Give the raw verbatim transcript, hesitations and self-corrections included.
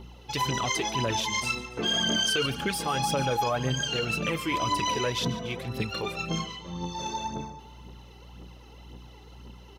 different articulations. So with Chris Hine solo violin, there is every articulation you can think of.